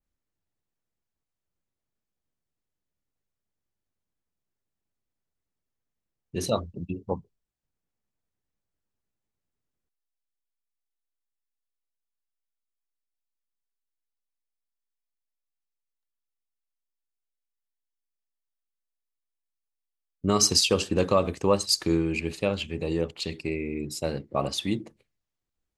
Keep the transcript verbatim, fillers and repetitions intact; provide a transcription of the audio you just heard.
C'est ça. Non, c'est sûr, je suis d'accord avec toi, c'est ce que je vais faire. Je vais d'ailleurs checker ça par la suite.